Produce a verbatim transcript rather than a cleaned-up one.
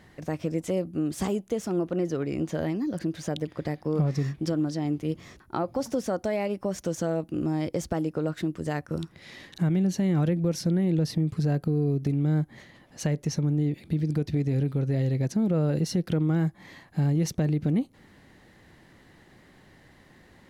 हेर्दाखेरि चाहिँ साहित्यसँग पनि जोडिन्छ होइन लक्ष्मीप्रसाद देवकोटाको जन्म जयन्ती कस्तो छ तयारी कस्तो छ यसपालिको लक्ष्मी पूजाको? हामीले चाहिँ हरेक वर्ष नै लक्ष्मी पूजाको दिनमा साहित्य सम्बन्धी विविध गतिविधिहरू गर्दै आइरहेका छौँ र यसै क्रममा यसपालि पनि